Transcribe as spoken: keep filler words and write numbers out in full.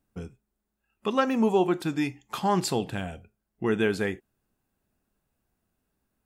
with. But let me move over to the Console tab, where there's a